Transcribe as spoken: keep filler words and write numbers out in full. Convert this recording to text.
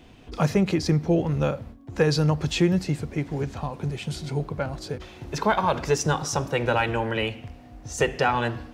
I think it's important that there's an opportunity for people with heart conditions to talk about it. It's quite hard because it's not something that I normally sit down and